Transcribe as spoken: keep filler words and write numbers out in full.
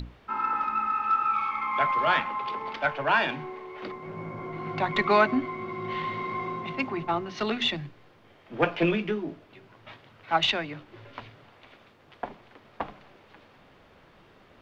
Doctor Ryan. Doctor Ryan. Doctor Gordon, I think we found the solution. What can we do? I'll show you.